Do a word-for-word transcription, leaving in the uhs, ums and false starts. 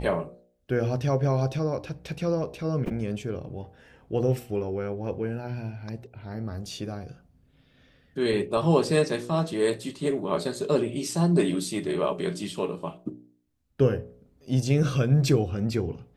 票了。对，他跳票，他跳到他他跳到跳到明年去了，我我都服了，我我我原来还还还蛮期待的。对，然后我现在才发觉 G T A 五好像是二零一三的游戏，对吧？我没有记错的话。对，已经很久很久了。